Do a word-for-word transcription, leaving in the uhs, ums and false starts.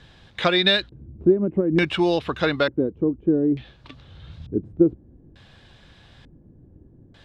cutting it. Today I'm going to try a new tool for cutting back that choke cherry. It's this